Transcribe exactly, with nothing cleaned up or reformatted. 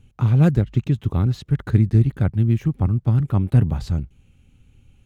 اعلی درجٕ کس دکانس پیٹھ خریدٲری کرنہٕ وز چھ پنن پان کمتر باسان۔